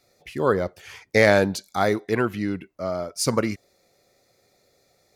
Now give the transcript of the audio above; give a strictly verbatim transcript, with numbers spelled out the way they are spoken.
Peoria. And I interviewed uh, somebody